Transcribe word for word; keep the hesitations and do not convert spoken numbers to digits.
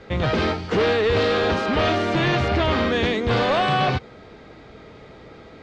Christmas is coming.